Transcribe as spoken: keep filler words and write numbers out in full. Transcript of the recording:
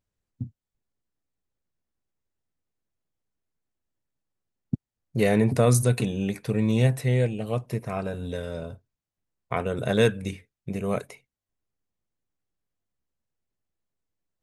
يعني انت قصدك الالكترونيات هي اللي غطت على ال على الالات دي دلوقتي؟